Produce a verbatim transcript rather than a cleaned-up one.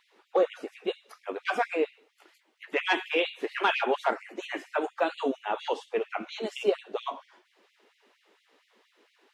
Bueno, lo que pasa es que el tema es que se llama La Voz Argentina, se está buscando una voz, pero también es cierto